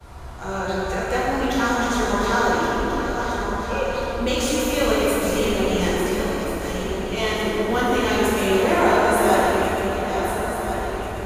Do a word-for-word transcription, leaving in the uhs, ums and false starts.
Uh, definitely challenges your mortality. It makes you feel like it's the beginning of the end. And one thing I was made aware of is that